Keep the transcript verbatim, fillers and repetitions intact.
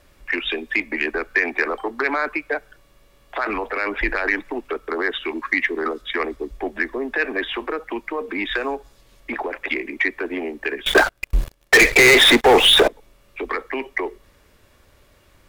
più sensibili ed attenti alla problematica, fanno transitare il tutto attraverso l'ufficio relazioni col pubblico interno e soprattutto avvisano i quartieri, i cittadini interessati, perché essi possano, soprattutto